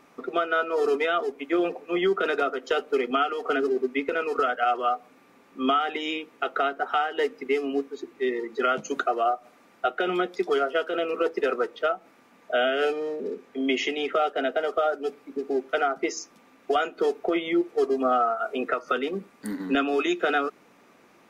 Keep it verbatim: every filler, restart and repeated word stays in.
Mootummaan naannoo Oromiyaa opiidiyoon kunuyyuu kana gaafachaa ture maaloo kana dubbii kana nurraa dhaabaa maalii akkaataa haala itti deemamuutu jiraachuu qabaa akkanumatti qoyaashaa kana nurratti darbachaa mishinii faa kana kana faa nutti dhufu kanaafis waan tokkoyyuu oduma hin kaffalin namoolii kana